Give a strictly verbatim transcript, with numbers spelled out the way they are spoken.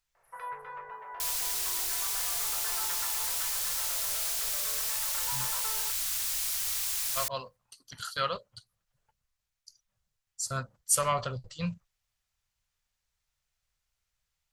لا غلط. اديك اختيارات. سنة سبعة وتلاتين،